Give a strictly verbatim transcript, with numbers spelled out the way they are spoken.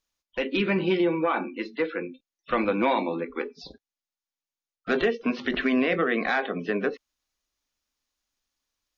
that even helium one is different from the normal liquids. The distance between neighboring atoms in this